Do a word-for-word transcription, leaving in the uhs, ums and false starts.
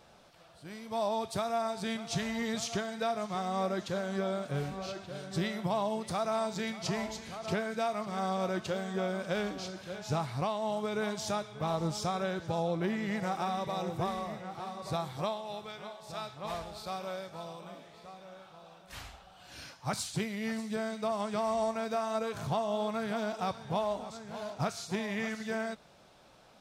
زیباتر از این چیز که در معرکه عشق، زیباتر از این چیز که در معرکه عشق، زهرا برسد بر سر بالین ابوالفضل، زهرا برسد بر سر بالین. هستیم گدایان در خانه عباس، هستیم گدایان